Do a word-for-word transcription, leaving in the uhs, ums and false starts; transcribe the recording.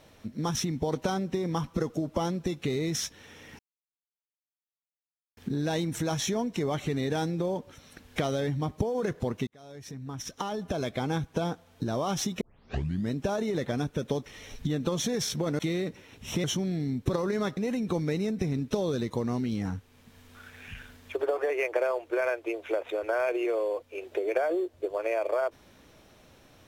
más importante, más preocupante, que es la inflación que va generando cada vez más pobres, porque cada vez es más alta la canasta, la básica, alimentaria y la canasta total. Y entonces, bueno, que es un problema que genera inconvenientes en toda la economía. Yo creo que hay que encarar un plan antiinflacionario integral de manera rápida.